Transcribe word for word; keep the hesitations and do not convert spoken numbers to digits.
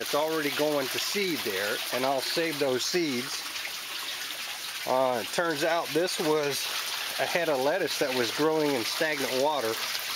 It's already going to seed there, and I'll save those seeds. Uh, it turns out this was a head of lettuce that was growing in stagnant water.